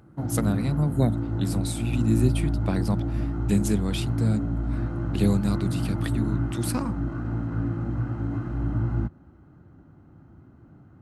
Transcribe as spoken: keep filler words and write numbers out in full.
Non, ça n'a rien à voir. Ils ont suivi des études, par exemple Denzel Washington, Leonardo DiCaprio, tout ça.